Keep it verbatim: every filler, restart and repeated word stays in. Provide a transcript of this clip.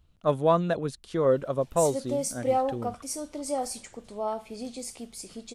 of one that was cured of a palsy. Светът е спрял как ти се отразява всичко това, физически, психически.